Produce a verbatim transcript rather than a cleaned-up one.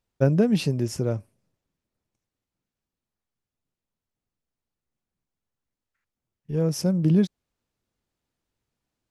Bende mi şimdi sıra? Ya sen bilirsin.